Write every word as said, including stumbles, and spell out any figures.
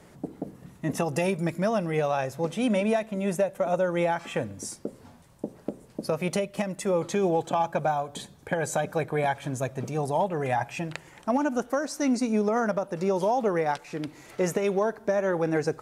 until Dave McMillan realized, well, gee, maybe I can use that for other reactions. So if you take Chem two oh two, we'll talk about paracyclic reactions like the Diels-Alder reaction. And one of the first things that you learn about the Diels-Alder reaction is they work better when there's a